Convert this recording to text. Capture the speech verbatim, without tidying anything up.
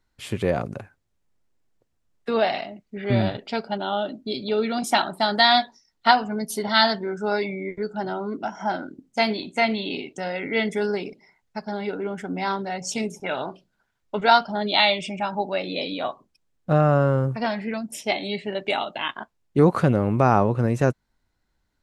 是这样的。对，就嗯。是这可能也有一种想象，当然还有什么其他的，比如说鱼可能很在你在你的认知里，它可能有一种什么样的性情，我不知道，可能你爱人身上会不会也有，嗯，它可能是一种潜意识的表达。有可能吧，我可能一下